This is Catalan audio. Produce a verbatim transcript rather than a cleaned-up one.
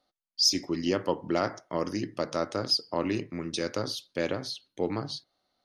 S'hi collia poc blat, ordi, patates, oli, mongetes, peres, pomes.